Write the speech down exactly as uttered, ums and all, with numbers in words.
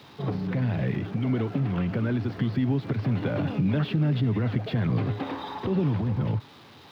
Sky, número uno en canales exclusivos, presenta National Geographic Channel. Todo lo bueno,